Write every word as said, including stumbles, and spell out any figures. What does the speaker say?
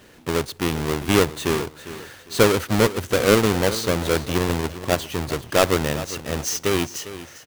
but what's being revealed to. So if, if the early Muslims are dealing with questions of governance and state,